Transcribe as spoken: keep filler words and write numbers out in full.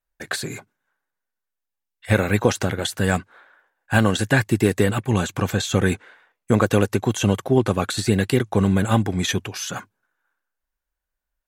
Herra rikostarkastaja, hän on se tähtitieteen apulaisprofessori, jonka te olette kutsunut kuultavaksi siinä Kirkkonummen ampumisjutussa.